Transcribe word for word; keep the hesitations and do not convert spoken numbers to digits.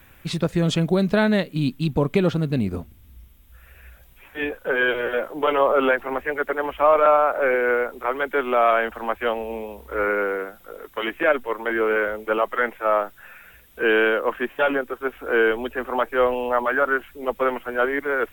qué situación se encuentran y, y por qué los han detenido. Sí, eh, bueno, la información que tenemos ahora eh, realmente es la información eh, policial por medio de, de la prensa eh, oficial, y entonces eh, mucha información a mayores no podemos añadir,